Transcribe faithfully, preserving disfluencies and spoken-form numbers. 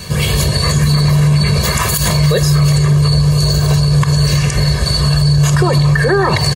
What? Good girl.